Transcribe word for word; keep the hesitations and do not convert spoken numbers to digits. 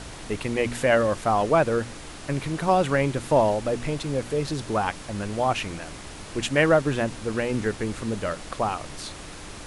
They can make fair or foul weather, and can cause rain to fall by painting their faces black and then washing them, which may represent the rain dripping from the dark clouds.